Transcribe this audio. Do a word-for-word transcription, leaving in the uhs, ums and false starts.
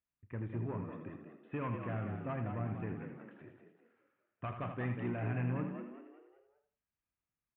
Kävisi huonosti. Se on käynyt aina vain selvemmäksi. Takapenkillä hänen on...